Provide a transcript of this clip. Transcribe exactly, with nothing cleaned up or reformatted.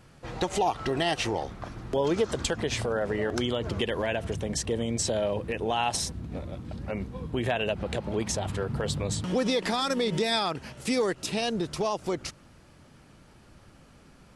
Geflocht or natural? Well, we get the Turkish fur every year. We like to get it right after Thanksgiving, so it lasts. Uh, we've had it up a couple weeks after Christmas. With the economy down, fewer ten to twelve foot